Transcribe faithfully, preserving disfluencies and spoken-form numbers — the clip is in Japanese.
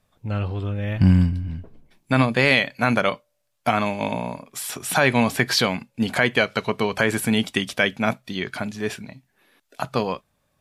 なるほどね。うん。なので、なんだろう、あのー、最後のセクションに書いてあったことを大切に生きていきたいなっていう感じですね。あと、